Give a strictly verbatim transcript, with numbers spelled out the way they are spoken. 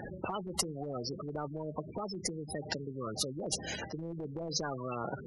positive words. It would have more of a positive effect on the world. So yes, the media does have uh,